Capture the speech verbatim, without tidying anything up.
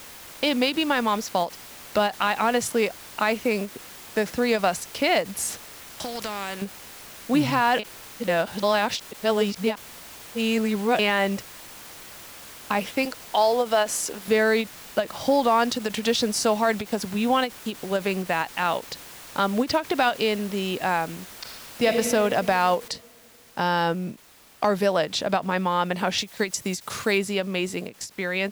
It may be my mom's fault, but I honestly, I think the three of us kids, hold on, we had the last and I think all of us very like hold on to the tradition so hard because we want to keep living that out. Um, we talked about in the um, the episode about um, our village, about my mom and how she creates these crazy, amazing experiences.